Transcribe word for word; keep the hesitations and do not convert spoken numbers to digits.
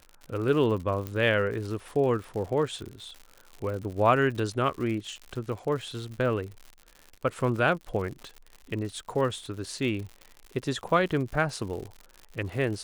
A little above there is a ford for horses, where the water does not reach to the horse's belly, but from that point, in its course to the sea, it is quite impassable, and hence